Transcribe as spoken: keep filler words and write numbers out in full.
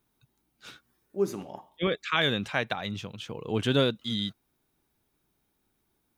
为什么？因为他有点太打英雄球了。我觉得以